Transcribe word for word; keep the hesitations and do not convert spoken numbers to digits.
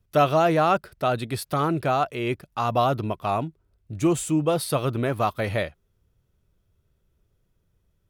تغایاک Tajikistan کا ایک آباد مقام جو صوبہ سغد میں واقع ہے.